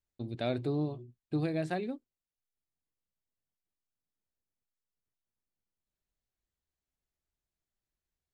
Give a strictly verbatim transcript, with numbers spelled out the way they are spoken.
Computador, ¿tú, tú juegas algo?